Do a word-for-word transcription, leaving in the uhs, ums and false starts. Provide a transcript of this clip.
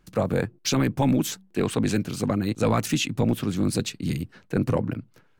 sprawę, przynajmniej pomóc tej osobie zainteresowanej załatwić i pomóc rozwiązać jej ten problem.